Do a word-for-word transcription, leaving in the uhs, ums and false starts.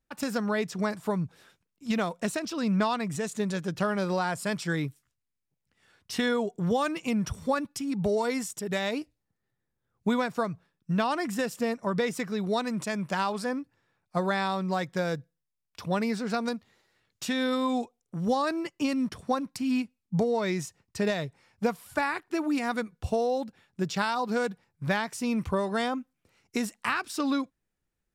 autism rates went from, you know, essentially non-existent at the turn of the last century to one in twenty boys today. We went from non-existent, or basically one in ten thousand around like the twenties or something, to one in twenty boys today. The fact that we haven't pulled the childhood vaccine program is absolute